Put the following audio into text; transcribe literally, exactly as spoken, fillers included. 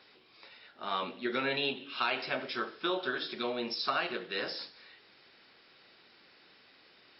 Um, you're going to need high temperature filters to go inside of this.